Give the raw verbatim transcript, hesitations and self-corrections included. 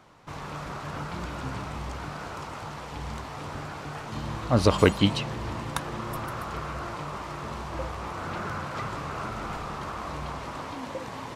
А захватить?